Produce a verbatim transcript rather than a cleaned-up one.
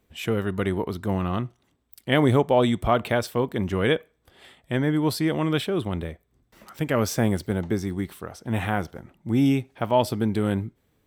show everybody what was going on. And we hope all you podcast folk enjoyed it. And maybe we'll see you at one of the shows one day. I think I was saying it's been a busy week for us, and it has been. We have also been doing